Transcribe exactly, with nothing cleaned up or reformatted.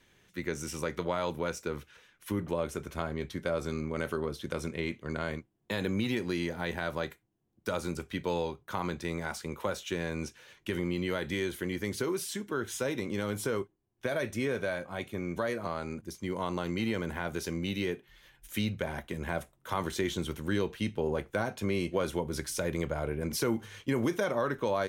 because this is like the Wild West of food blogs at the time, you know, two thousand, whenever it was, two thousand eight or nine. And immediately I have like dozens of people commenting, asking questions, giving me new ideas for new things. So it was super exciting, you know, and so that idea that I can write on this new online medium and have this immediate feedback and have conversations with real people, like that to me was what was exciting about it. And so, you know, with that article, I